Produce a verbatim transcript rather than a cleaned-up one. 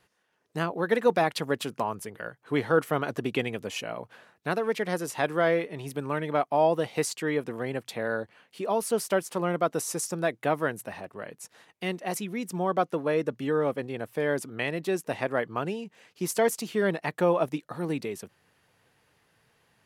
Now, we're going to go back to Richard Lonsinger, who we heard from at the beginning of the show. Now that Richard has his head right and he's been learning about all the history of the Reign of Terror, he also starts to learn about the system that governs the head rights. And as he reads more about the way the Bureau of Indian Affairs manages the head right money, he starts to hear an echo of the early days of